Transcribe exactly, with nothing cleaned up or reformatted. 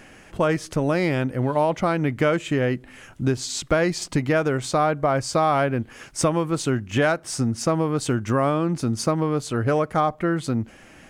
place to land, and we're all trying to negotiate this space together side by side, and some of us are jets and some of us are drones and some of us are helicopters, and